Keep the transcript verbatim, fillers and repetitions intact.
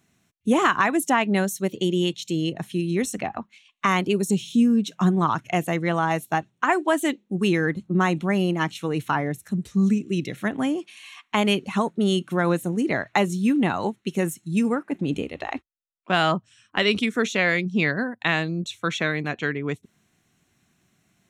Yeah, I was diagnosed with A D H D a few years ago, and it was a huge unlock as I realized that I wasn't weird. My brain actually fires completely differently, and it helped me grow as a leader, as you know, because you work with me day to day. Well, I thank you for sharing here and for sharing that journey with me.